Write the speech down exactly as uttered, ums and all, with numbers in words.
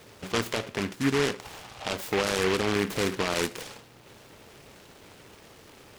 First off the computer, I swear it would only take like